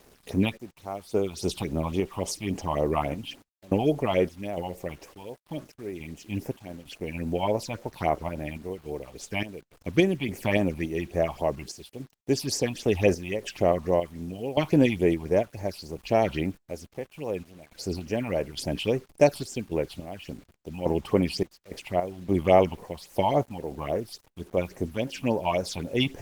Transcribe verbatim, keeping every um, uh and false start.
connected car services technology across the entire range. And all grades now offer a twelve point three inch infotainment screen and wireless Apple CarPlay and Android Auto standard. I've been a big fan of the e-Power hybrid system. This essentially has the X-Trail driving more like an E V without the hassles of charging, as the petrol engine acts as a generator essentially. That's a simple explanation. The Model twenty-six X-Trail will be available across five model grades with both conventional ICE and e-Power